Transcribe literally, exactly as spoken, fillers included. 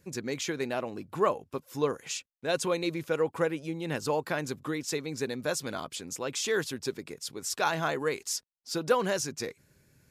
to make sure they not only grow, but flourish. That's why Navy Federal Credit Union has all kinds of great savings and investment options like share certificates with sky-high rates. So don't hesitate.